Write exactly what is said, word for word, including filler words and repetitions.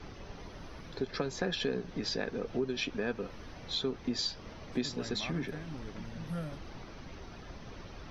The transaction is at the ownership level, so it's business as usual.